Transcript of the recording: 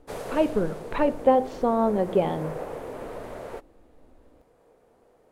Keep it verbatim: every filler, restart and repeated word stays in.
Piper, pipe that song again.